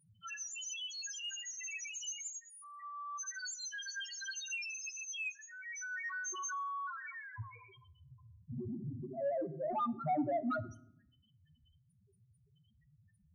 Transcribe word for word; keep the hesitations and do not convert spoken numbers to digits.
Combat